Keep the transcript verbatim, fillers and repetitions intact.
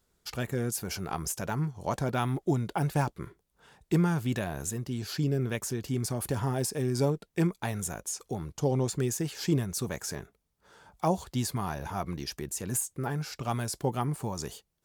Strecke zwischen Amsterdam, Rotterdam und Antwerpen. Immer wieder sind die Schienenwechselteams auf der H S L Zuid im Einsatz, um turnusmäßig Schienen zu wechseln. Auch diesmal haben die Spezialisten ein strammes Programm vor sich.